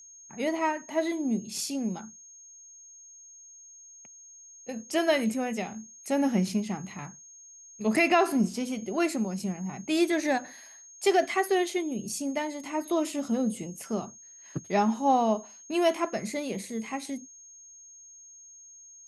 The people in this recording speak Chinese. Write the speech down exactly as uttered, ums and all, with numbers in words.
因为她她是女性嘛。呃，真的，你听我讲，真的很欣赏她。我可以告诉你这些为什么我欣赏她。第一就是这个她虽然是女性，但是她做事很有决策。然后因为她本身也是她是